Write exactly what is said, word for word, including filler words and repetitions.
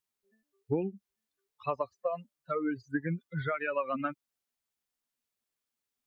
Бұл Қазақстан тәуелсіздігін жариялағаннан